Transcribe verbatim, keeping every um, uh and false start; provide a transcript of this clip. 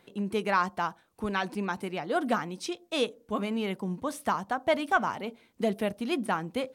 integrata con altri materiali organici e può venire compostata per ricavare del fertilizzante